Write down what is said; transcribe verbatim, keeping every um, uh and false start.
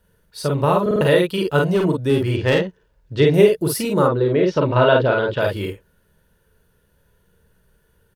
संभावना है कि अन्य मुद्दे भी हैं जिन्हें उसी मामले में संभाला जाना चाहिए।